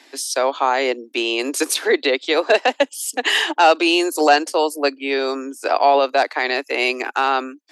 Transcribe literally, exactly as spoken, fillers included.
is so high in beans. It's ridiculous. uh, beans, lentils, legumes, all of that kind of thing. Um,